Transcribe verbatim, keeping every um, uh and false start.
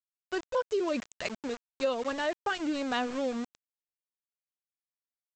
But what do you expect, monsieur, when I find you in my room